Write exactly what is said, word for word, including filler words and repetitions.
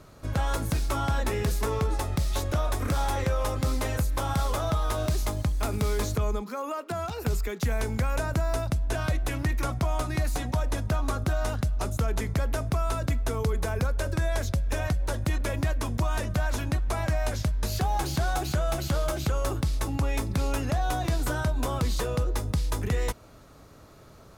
Танцы понеслось, чтоб району не спалось. А ну и что нам холода, раскачаем города. Дайте микрофон, я сегодня тамада. От стадика до подика, ой, долета движ. Это тебе не Дубай, даже не Париж. Шо-шо-шо-шо-шо, мы гуляем за мой счет.